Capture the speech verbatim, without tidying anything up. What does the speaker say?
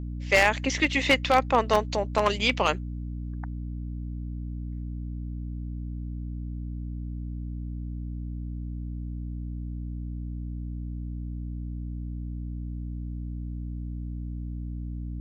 Faire. Qu'est-ce que tu fais toi pendant ton temps libre?